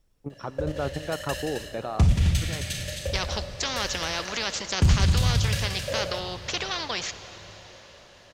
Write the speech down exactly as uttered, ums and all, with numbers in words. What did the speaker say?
갖는다 생각하고 내가 그냥 야, 걱정하지 마. 야, 우리가 진짜 다 도와줄 테니까 너 필요한 거 있,